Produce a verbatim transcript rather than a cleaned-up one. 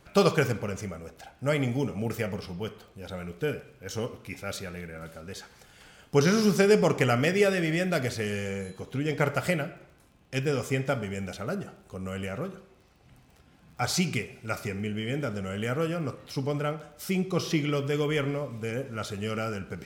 Todos crecen por encima nuestra. No hay ninguno. Murcia, por supuesto, ya saben ustedes. Eso quizás sí alegre a la alcaldesa. Pues eso sucede porque la media de vivienda que se construye en Cartagena es de doscientas viviendas al año, con Noelia Arroyo. Así que las cien mil viviendas de Noelia Arroyo nos supondrán cinco siglos de gobierno de la señora del P P.